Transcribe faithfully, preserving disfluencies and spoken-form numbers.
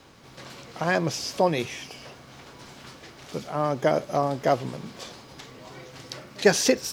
I am astonished that our, go- our government just sits